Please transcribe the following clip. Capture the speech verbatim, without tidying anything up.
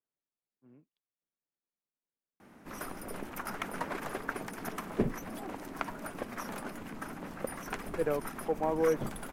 Mm. Pero, ¿cómo hago eso?